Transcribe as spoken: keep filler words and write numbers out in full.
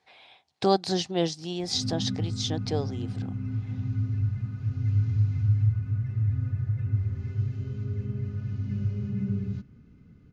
Todos os meus dias estão escritos no teu livro.